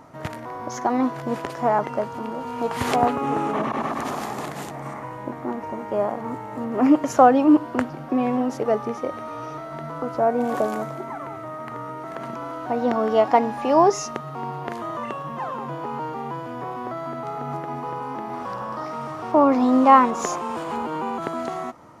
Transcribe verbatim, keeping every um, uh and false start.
इसका मैं हिट खराब कर दूँगा। हिट खराब मतलब क्या, सॉरी मेरे मुँह से गलती से कुछ और ही निकलना था और ये हो गया कंफ्यूज। और रेन डांस